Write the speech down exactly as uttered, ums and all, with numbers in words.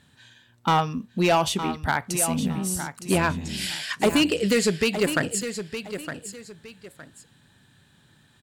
Um, we all should be um, practicing. We all should this. be practicing. Yeah. yeah. I think there's a big I difference. There's a big difference. There's a big difference.